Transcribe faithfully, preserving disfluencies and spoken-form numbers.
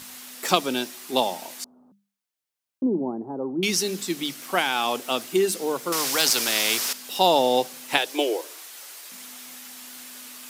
covenant laws. Anyone had a reason to be proud of his or her resume, Paul had more.